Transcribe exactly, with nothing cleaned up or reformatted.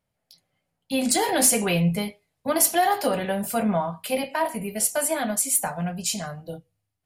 Il giorno seguente, un esploratore lo informò che i reparti di Vespasiano si stavano avvicinando.